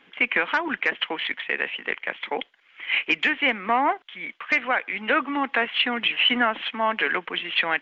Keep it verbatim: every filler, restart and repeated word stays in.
c'est que Raúl Castro succède à Fidel Castro. Et deuxièmement, qui prévoit une augmentation du financement de l'opposition